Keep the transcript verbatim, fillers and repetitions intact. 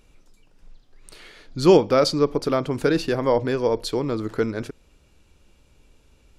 So, da ist unser Porzellanturm fertig. Hier haben wir auch mehrere Optionen. Also wir können entweder